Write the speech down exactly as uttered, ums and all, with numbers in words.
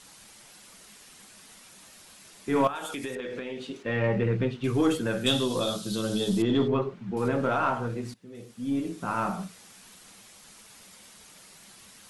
Eu acho que de repente, é, de repente de rosto, né? Vendo a fisionomia dele, eu vou, vou lembrar, ah, já vi esse filme aqui, ele tava.